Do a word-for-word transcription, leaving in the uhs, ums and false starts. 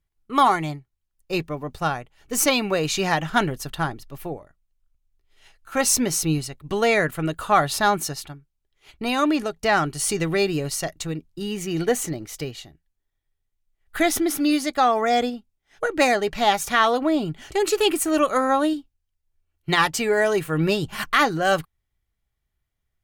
"Morning," April replied, the same way she had hundreds of times before. Christmas music blared from the car sound system. Naomi looked down to see the radio set to an easy listening station. "Christmas music already? We're barely past Halloween. Don't you think it's a little early?" "Not too early for me. I love